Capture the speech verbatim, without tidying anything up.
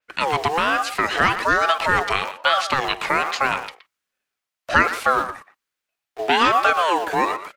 and the demands for high-quality content based on the current trend. Part four. B M W Group